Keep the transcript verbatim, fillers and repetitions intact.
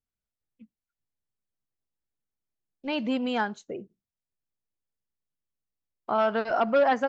नहीं, धीमी आंच पे ही। और अब ऐसा